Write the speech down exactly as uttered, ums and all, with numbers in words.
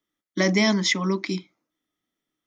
Laderne sur Loki.